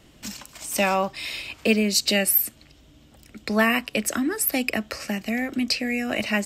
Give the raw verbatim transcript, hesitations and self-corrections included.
So it is just black. It's almost like a pleather material. It has